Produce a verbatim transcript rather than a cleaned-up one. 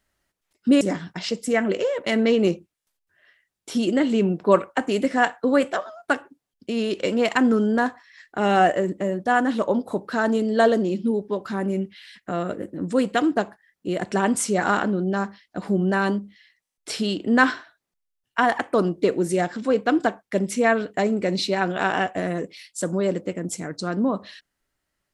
mi ya a she chiang le em em mai ni thi na lim kor ati te kha wei tam tak i nge anun na ta na hlom khop khanin lalani hnu po khanin voi tam tak i atlantia anun na humnan thi na a ton te uzia kha voi tam tak kan chiar ain kan siang samuel te kan chiar chuan mo